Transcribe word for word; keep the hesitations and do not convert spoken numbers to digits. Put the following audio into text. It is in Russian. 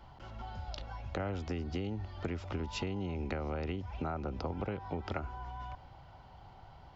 Каждый день при включении говорить надо доброе утро.